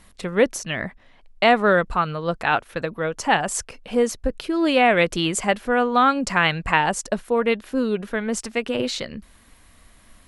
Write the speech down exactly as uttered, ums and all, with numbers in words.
To Ritzner, ever upon the lookout for the grotesque, his peculiarities had for a long time past afforded food for mystification.